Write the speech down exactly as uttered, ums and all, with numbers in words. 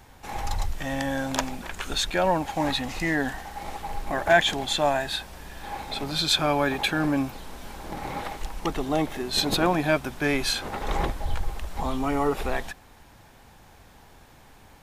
and the scaleron points in here are actual size. So this is how I determine what the length is, since I only have the base on my artifact.